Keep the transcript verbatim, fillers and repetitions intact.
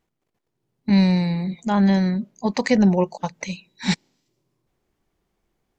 음, 나는 어떻게든 먹을 것 같아.